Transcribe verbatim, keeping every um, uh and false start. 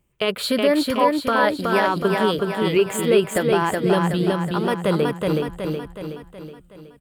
Accident ꯊꯣꯛꯄ ꯌꯥꯕꯒꯤ risk ꯂꯩꯇꯕ ꯂꯝꯕꯤ ꯑꯃꯠꯇ ꯂꯩꯇꯦ꯫